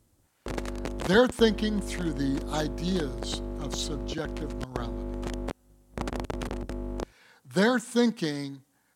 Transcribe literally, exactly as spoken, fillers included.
They're thinking through the ideas of subjective morality. They're thinking